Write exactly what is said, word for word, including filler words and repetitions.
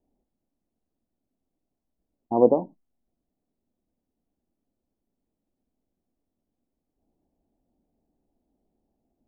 हाँ बताओ।